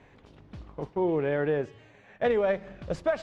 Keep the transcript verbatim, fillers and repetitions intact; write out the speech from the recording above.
Oh, there it is. Anyway, especially